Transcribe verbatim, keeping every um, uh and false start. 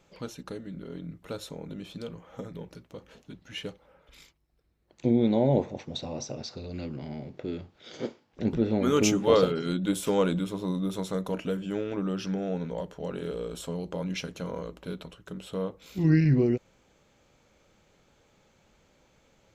Ouais, c'est quand même une, une place en demi-finale. Hein. Non, peut-être pas, ça doit être plus cher. Ou non, non, franchement, ça, va- ça reste raisonnable, hein. On peut, on peut, on Maintenant, tu peut vois, penser à euh, deux cents, allez, deux cents, deux cent cinquante l'avion, le logement, on en aura pour aller euh, cent euros par nuit chacun, euh, peut-être, un truc comme ça. Oui, voilà.